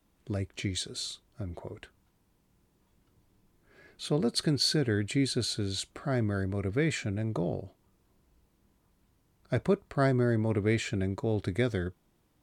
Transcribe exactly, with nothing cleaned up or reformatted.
like Jesus, unquote. So let's consider Jesus' primary motivation and goal. I put primary motivation and goal together